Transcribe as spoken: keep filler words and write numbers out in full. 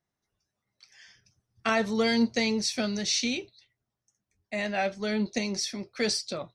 I've learned things from the sheep, and I've learned things from Crystal.